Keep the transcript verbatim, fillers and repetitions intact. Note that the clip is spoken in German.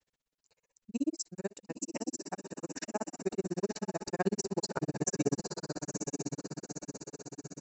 Dies wird als ernsthafter Rückschlag für den Multilateralismus angesehen.